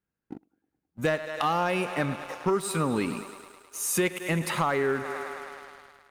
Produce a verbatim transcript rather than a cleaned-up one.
that I am personally sick and tired